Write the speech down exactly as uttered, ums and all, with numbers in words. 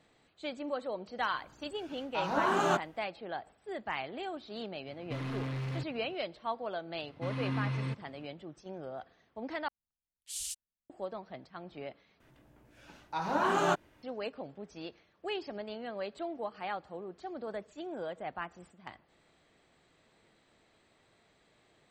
是金博士，我们知道啊，习近平给管理团带去了四百六十亿美元的援助，这是远远超过了美国对巴基斯坦的援助金额。我们看到活动很猖獗，啊，是唯恐不及。为什么您认为中国还要投入这么多的金额在巴基斯坦？